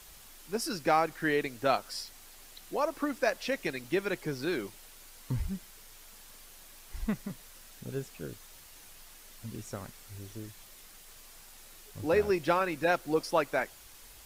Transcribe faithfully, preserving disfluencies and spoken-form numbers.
This is God creating ducks. Waterproof that chicken and give it a kazoo. That is true. Lately, Johnny Depp looks like that